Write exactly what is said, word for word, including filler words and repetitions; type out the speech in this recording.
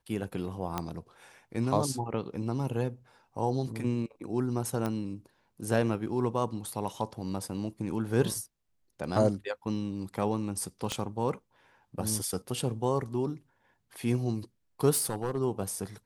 يحكي لك اللي هو عمله. انما حصل. المهرج... انما الراب هو مم. ممكن يقول مثلا، زي ما بيقولوا بقى بمصطلحاتهم، مثلا ممكن يقول مم. فيرس، تمام، حلو. يكون مكون من ستاشر بار. بس مم. ال ستاشر بار دول فيهم قصة برضه، بس